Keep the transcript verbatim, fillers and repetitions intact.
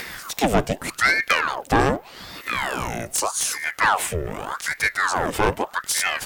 Ce qu'ils vont écouter en même temps, euh, si tu veux parfois, c'était des enfants pas petits